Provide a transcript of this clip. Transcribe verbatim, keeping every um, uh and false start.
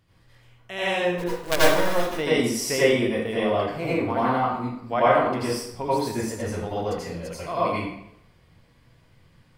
And whenever they say that they're like, hey, why not? Why don't we just post this as a bulletin? It's like, oh, you,